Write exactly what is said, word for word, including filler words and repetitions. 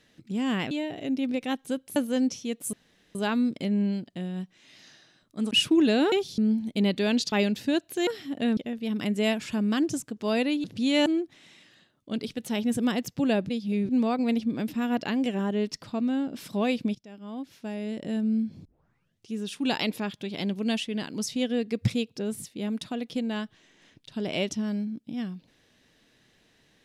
Ja, hier, in dem wir gerade sitzen, sind hier zusammen in äh, unserer Schule in der Dörnstraße dreiundvierzig. Äh, wir haben ein sehr charmantes Gebäude hier. Und ich bezeichne es immer als Bullabü. Jeden Morgen, wenn ich mit meinem Fahrrad angeradelt komme, freue ich mich darauf, weil ähm, diese Schule einfach durch eine wunderschöne Atmosphäre geprägt ist. Wir haben tolle Kinder, tolle Eltern, ja.